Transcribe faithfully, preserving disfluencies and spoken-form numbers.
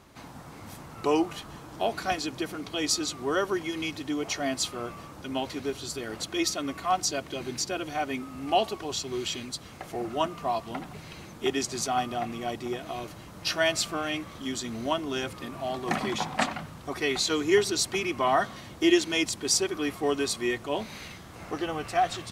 boat, all kinds of different places. Wherever you need to do a transfer, the Multilift is there. It's based on the concept of, instead of having multiple solutions for one problem, it is designed on the idea of transferring using one lift in all locations. Okay, so here's the Speedy Bar. It is made specifically for this vehicle. We're going to attach it to